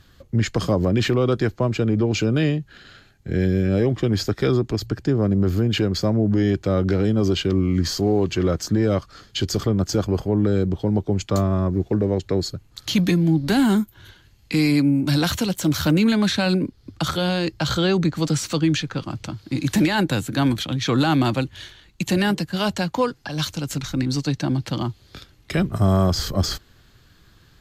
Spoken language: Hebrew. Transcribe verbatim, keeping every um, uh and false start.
משפחה, ואני שלא ידעתי אף פעם שאני דור שני, היום כשאני מסתכל על זה פרספקטיבה, אני מבין שהם שמו בי את הגרעין הזה של לשרוד, של להצליח, שצריך לנצח בכל, בכל מקום שאתה, בכל דבר שאתה עושה. כי במודע, הלכת לצנחנים למשל, אחרי, אחרי ובעקבות הספרים שקראת. התעניינת, זה גם אפשר לשאול למה, אבל התעניינת, קראת הכל, הלכת לצנחנים, זאת הייתה המטרה. כן, הספרים.